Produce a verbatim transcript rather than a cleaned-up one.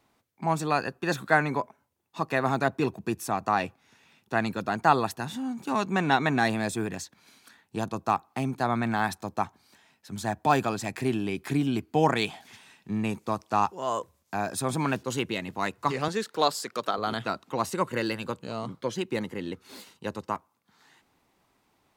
mä oon sillä, että pitäisikö käydä niinku hakea vähän jotain pilkkupizzaa tai, tai niinku jotain tällaista. Joo, että mennään, mennään ihmeessä yhdessä. Ja tota, ei mitään, mä mennään edes tota semmoiseen paikalliseen grilliin, Grillipori. Niin tota, wow. äh, se on semmoinen tosi pieni paikka. Ihan siis klassikko tällainen. Klassikko grilli, niinku tosi pieni grilli. Ja tota,